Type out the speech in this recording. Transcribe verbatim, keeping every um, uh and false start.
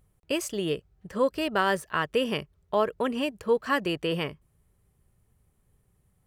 इसलिए धोख़ेबाज़ आते हैं और उन्हें धोखा देते हैं।